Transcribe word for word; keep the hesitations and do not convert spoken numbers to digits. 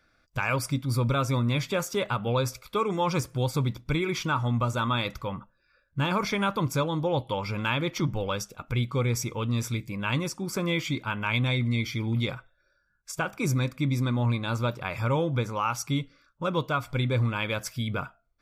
Tajovský tu zobrazil nešťastie a bolesť, ktorú môže spôsobiť prílišná honba za majetkom. Najhoršie na tom celom bolo to, že najväčšiu bolesť a príkorie si odnesli tí najneskúsenejší a najnaivnejší ľudia. Statky zmetky by sme mohli nazvať aj hrou bez lásky, lebo tá v príbehu najviac chýba.